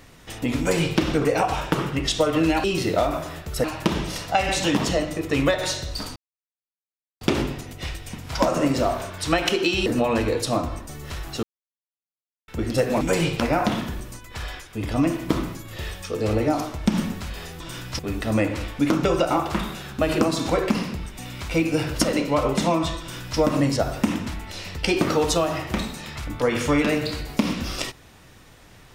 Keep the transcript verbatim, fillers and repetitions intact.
You can really build it up and explode in and out easier. So aim to do ten, fifteen reps. Drive the knees up. To make it easy, one leg at a time. So we can take one leg out. We come in, drop the other leg up. We can come in. We can build that up, make it nice and quick. Keep the technique right all times. Drive the knees up. Keep the core tight and breathe freely.